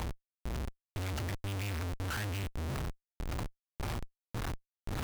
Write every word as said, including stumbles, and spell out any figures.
Я так не вижу, уходи.